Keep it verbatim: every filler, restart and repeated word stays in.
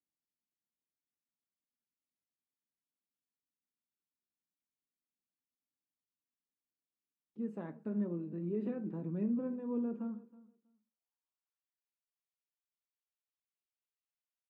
किस एक्टर ने बोला था ये? शायद धर्मेंद्र ने बोला था।